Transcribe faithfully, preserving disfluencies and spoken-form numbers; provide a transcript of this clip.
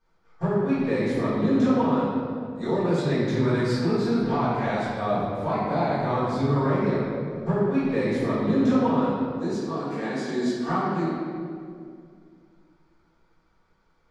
Heard weekdays from noon to one. You're listening to an exclusive podcast of Fight Back on Zoomer Radio. Heard weekdays from noon to one. This podcast is proudly